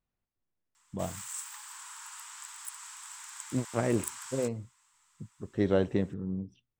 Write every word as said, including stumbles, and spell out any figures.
Vale. Israel. Eh, porque Israel tiene primer ministro.